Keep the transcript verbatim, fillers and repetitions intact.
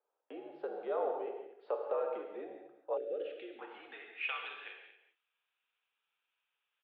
इन संज्ञाओं में सप्ताह के दिन और वर्ष के महीने शामिल हैं।